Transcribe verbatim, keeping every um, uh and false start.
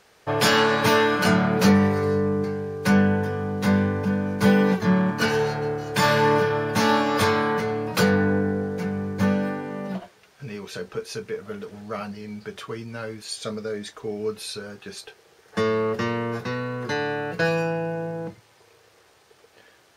And he also puts a bit of a little run in between those, some of those chords, uh, just